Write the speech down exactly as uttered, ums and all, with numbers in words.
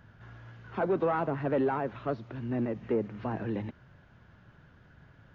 I would rather have a live husband than a dead violinist.